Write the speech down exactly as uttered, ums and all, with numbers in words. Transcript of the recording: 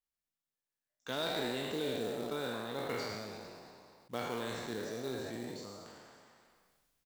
Cada creyente lo interpreta de manera personal, bajo la inspiración del Espíritu Santo.